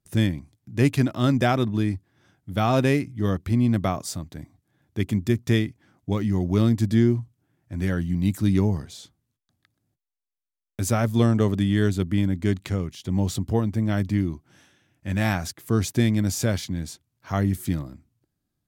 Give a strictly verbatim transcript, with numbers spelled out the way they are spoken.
thing. They can undoubtedly validate your opinion about something. They can dictate what you're willing to do, and they are uniquely yours. As I've learned over the years of being a good coach, the most important thing I do and ask first thing in a session is, how are you feeling?